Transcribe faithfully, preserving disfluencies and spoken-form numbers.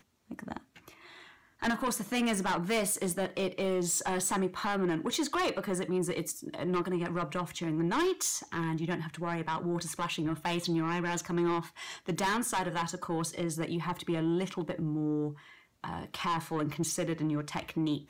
like that. And of course, the thing is about this is that it is uh, semi-permanent, which is great because it means that it's not going to get rubbed off during the night and you don't have to worry about water splashing your face and your eyebrows coming off. The downside of that, of course, is that you have to be a little bit more uh, careful and considered in your technique